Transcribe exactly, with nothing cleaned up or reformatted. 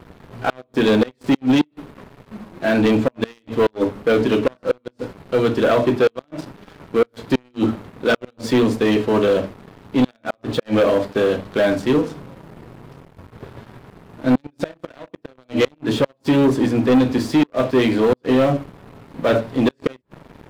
out to the next team lead, and then from there it will go to the crossover over to the alpha turbines with two labyrinth seals there for the inner and outer chamber of the gland seals. And then the same for the alpha turbine again. The shaft seals is intended to seal up the exhaust area, but in this case